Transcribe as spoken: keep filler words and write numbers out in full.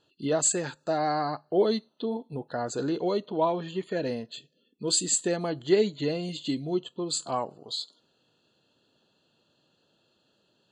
e acertar oito, no caso ali, oito alvos diferentes, no sistema J-Gens de múltiplos alvos.